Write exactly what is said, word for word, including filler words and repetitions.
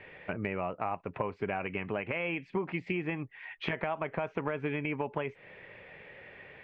Maybe I'll, I'll have to post it out again. Be like, hey, it's spooky season. Check out my custom Resident Evil place.